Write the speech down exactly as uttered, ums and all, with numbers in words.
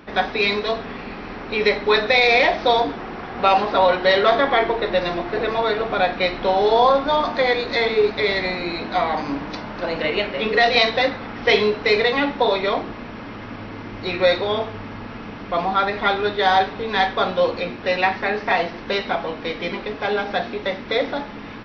está haciendo, y después de eso vamos a volverlo a tapar porque tenemos que removerlo para que todo el, el, el um, los ingredientes. ingredientes se integren al pollo, y luego vamos a dejarlo ya al final cuando esté la salsa espesa, porque tiene que estar la salsita espesa